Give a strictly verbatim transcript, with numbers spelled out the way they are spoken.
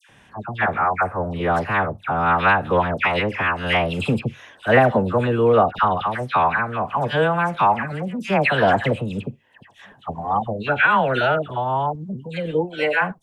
ต้องแบบเอากระทงลอยข้ามกับประมาณว่าดวงไปด้วยกันอะไรอย่างงี้ตอนแรกผมก็ไม่รู้หรอกอ้าวเอาไปสองอันเหรออ้าวเธอเอามาสองอันไม่ใช่แยกกันเหรออะไรอย่างงี้อ๋อผมก็อ้าวเหรออ๋อผมก็ไม่รู้เลยนะ